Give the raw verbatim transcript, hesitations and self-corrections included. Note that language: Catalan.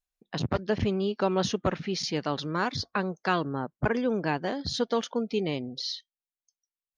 Es pot definir com la superfície dels mars en calma perllongada sota els continents.